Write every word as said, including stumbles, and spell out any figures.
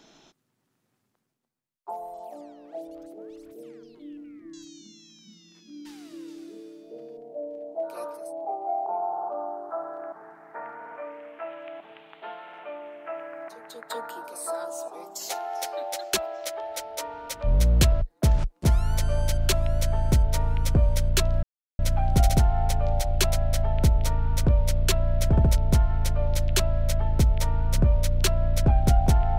Chucky the sauce, bitch.